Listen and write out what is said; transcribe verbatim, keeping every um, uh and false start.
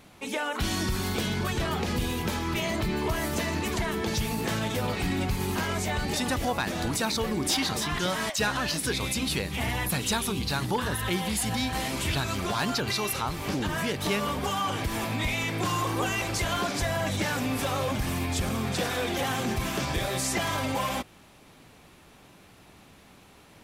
要你，因为有你，变换整个家，只那有你，好像新加坡版独家收录七首新歌加二十四首精选，再加送一张 bonus A B C D， 让你完整收藏五月天。你不会就这样走，就这样留下我。